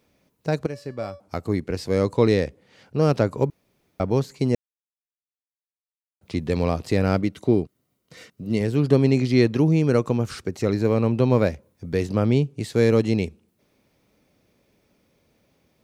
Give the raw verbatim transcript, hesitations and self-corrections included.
Tak pre seba, ako i pre svoje okolie. No a tak obetová boskyne či demolácia nábytku. Dnes už Dominik žije druhým rokom v špecializovanom domove, bez mamy i svojej rodiny.